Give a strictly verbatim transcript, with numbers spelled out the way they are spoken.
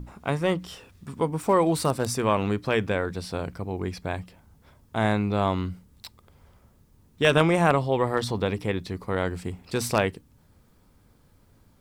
I think b- before Ulsa Festival, we played there just a couple of weeks back. And um, yeah, then we had a whole rehearsal dedicated to choreography. Just like